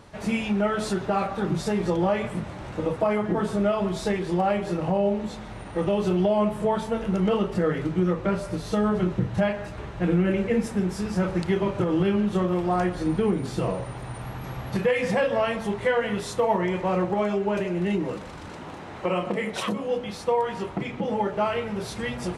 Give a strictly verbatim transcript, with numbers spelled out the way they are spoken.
T nurse or doctor who saves a life, for the fire personnel who saves lives and homes, for those in law enforcement and the military who do their best to serve and protect, and in many instances have to give up their limbs or their lives in doing so. Today's headlines will carry a story about a royal wedding in England. But on page two will be stories of people who are dying in the streets of